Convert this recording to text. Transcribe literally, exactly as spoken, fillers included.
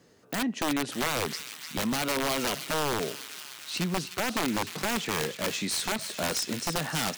Aunt Julia's words, "Your mother was a fool." She was bubbling with pleasure as she swept us into the house